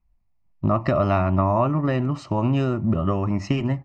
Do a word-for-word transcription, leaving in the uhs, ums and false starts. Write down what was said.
Nó kiểu là nó lúc lên lúc xuống như biểu đồ hình sin ấy.